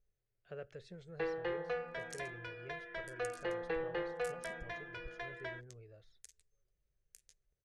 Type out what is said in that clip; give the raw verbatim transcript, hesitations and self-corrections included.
Adaptacions necessàries que creguin adients per realitzar les proves en el supòsit de persones disminuïdes.